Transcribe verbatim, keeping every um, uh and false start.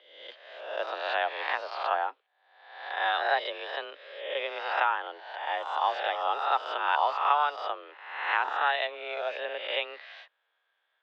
Das ist teuer. Das ist teuer. Ja, und seitdem ich dann irgendwie zahlen und als Ausgleich sonst noch zum Auspowern, zum Herzteil irgendwie übers Limit bringen.